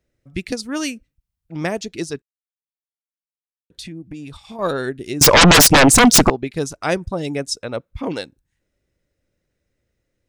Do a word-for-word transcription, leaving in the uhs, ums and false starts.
Because really, magic is a to be hard is almost nonsensical because I'm playing against an opponent.